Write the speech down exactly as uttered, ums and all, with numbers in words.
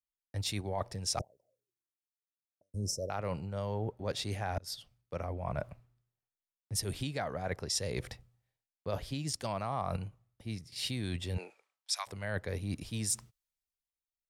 and she walked inside. He said, I don't know what she has, but I want it. And so he got radically saved. Well, he's gone on. He's huge in South America. He he's